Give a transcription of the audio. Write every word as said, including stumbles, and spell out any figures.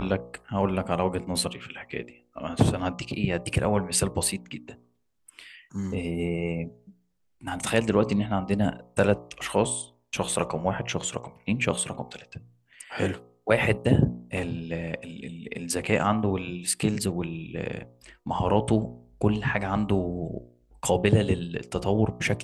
هقول لك هقول لك على وجهة نظري في الحكايه دي. بس انا هديك ايه هديك الاول مثال بسيط جدا. امم إيه هنتخيل دلوقتي ان احنا عندنا ثلاث اشخاص: شخص رقم واحد، شخص رقم اتنين، شخص رقم ثلاثة. حلو. واحد ده ال- ال- ال- الذكاء عنده والسكيلز ومهاراته، كل حاجة عنده قابلة للتطور بشكل